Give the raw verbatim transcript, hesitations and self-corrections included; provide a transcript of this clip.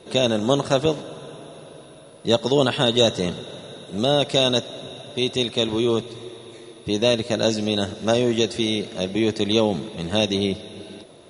كان المنخفض يقضون حاجاتهم. ما كانت في تلك البيوت في ذلك الأزمنة ما يوجد في البيوت اليوم من هذه